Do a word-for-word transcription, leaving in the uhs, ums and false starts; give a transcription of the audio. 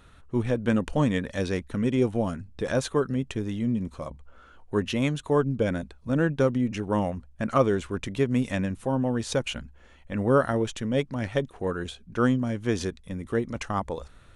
who had been appointed as a committee of one to escort me to the Union Club, where James Gordon Bennett, Leonard W. Jerome, and others were to give me an informal reception, and where I was to make my headquarters during my visit in the great metropolis.